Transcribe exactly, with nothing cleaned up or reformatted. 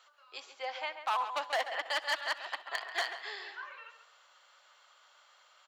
Is the hand powered?